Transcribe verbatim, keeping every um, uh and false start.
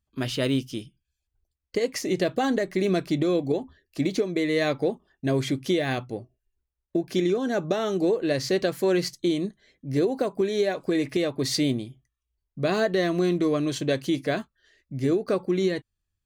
mashariki. Teksi itapanda kilima kidogo kilicho mbele yako na ushukia hapo. Ukiliona bango la Cedar Forest Inn, geuka kulia kuelekea kusini. Baada ya mwendo wa nusu dakika, geuka kulia